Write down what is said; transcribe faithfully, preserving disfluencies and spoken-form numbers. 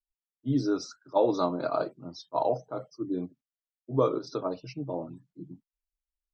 Dieses grausame Ereignis war Auftakt zu den Oberösterreichischen Bauernkriegen.